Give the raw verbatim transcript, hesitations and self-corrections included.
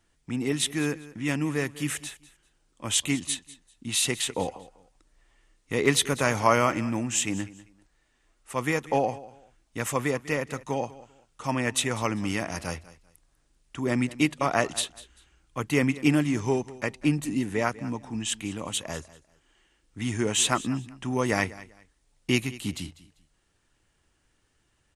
Min elskede, vi har nu været gift og skilt i seks år. Jeg elsker dig højere end nogensinde. For hvert år, ja for hver dag, der går, kommer jeg til at holde mere af dig. Du er mit et og alt, og det er mit inderlige håb, at intet i verden må kunne skille os ad. Vi hører sammen, du og jeg, ikke Gitti.